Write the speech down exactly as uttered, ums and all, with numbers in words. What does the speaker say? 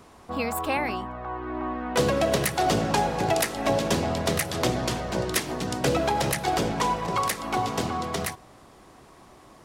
Here's Carrie.